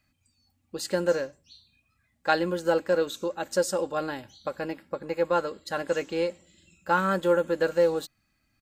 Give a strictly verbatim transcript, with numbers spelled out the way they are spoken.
उसके अंदर काली मिर्च डालकर उसको अच्छा सा उबालना है। पकाने पकने के बाद छान कर रखिए। कहाँ जोड़ों पे दर्द है वो